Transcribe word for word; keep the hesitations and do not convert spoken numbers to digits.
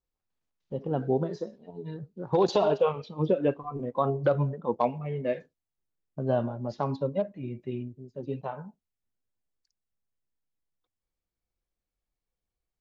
Thế tức là bố mẹ sẽ hỗ trợ cho hỗ trợ cho con để con đâm những quả bóng bay lên đấy. Bây giờ mà mà xong sớm nhất thì thì, thì sẽ chiến thắng.